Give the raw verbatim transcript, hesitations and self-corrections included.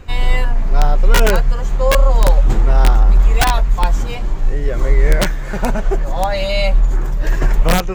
Nah terus nah, terus turu. Nah mikirnya apa sih? Iya mikir. Oh eh batu